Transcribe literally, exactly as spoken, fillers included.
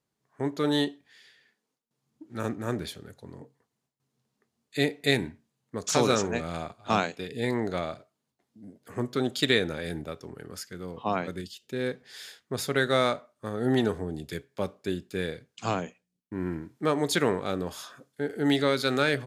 本当に、ななんでしょうね、この、え円、まあ、火山そうですね。があっはい。て、円が、ん、本当に綺麗な円だと思いますけど、はい。ができて、まあ、それが、あ、海の方に出っ張っていて、はい。うん、まあ、もちろんあの、はう海側じゃない